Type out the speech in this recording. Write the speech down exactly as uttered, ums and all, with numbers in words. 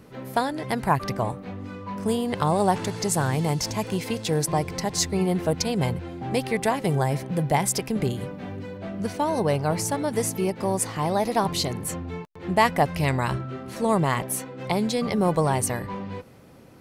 Fun and practical. Clean, all-electric design and techy features like touchscreen infotainment make your driving life the best it can be. The following are some of this vehicle's highlighted options: backup camera, floor mats, engine immobilizer,